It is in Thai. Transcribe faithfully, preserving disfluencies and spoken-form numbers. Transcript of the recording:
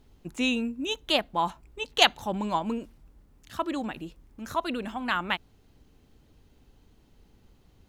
จริงนี่เก็บเหรอนี่เก็บของมึงเหรอมึงเข้าไปดูใหม่ดิมึงเข้าไปดูในห้องน้ำใหม่